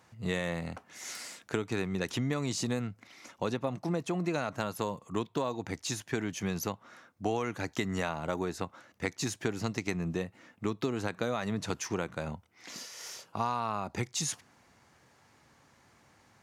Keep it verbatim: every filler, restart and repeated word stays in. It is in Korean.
예. 그렇게 됩니다. 김명희 씨는 어젯밤 꿈에 쫑디가 나타나서 로또하고 백지수표를 주면서 뭘 갖겠냐라고 해서 백지수표를 선택했는데 로또를 살까요? 아니면 저축을 할까요? 아, 백지수표.